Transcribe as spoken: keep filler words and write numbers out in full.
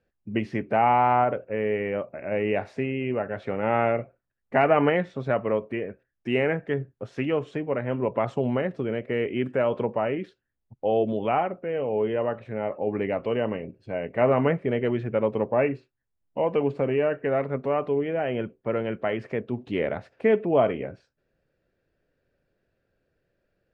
visitar eh, y así, vacacionar cada mes, o sea, pero ti- tienes que, sí o sí, por ejemplo, pasa un mes, tú tienes que irte a otro país o mudarte o ir a vacacionar obligatoriamente. O sea, cada mes tienes que visitar otro país. O te gustaría quedarte toda tu vida en el, pero en el país que tú quieras. ¿Qué tú harías?